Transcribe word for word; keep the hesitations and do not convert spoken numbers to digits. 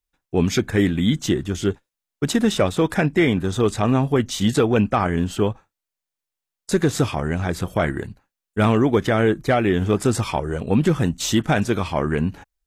我们是可以理解，就是我记得小时候看电影的时候，常常会急着问大人说这个是好人还是坏人，然后如果家家里人说这是好人，我们就很期盼这个好人